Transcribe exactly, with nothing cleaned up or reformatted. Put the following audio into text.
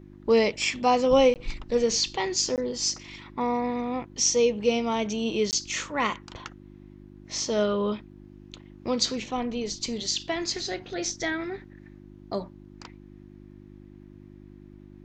Which, by the way, the dispenser's uh, save game I D is trap. So once we find these two dispensers I placed down, oh,